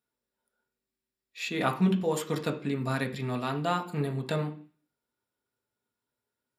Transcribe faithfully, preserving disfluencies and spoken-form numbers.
Și acum, după o scurtă plimbare prin Olanda, ne mutăm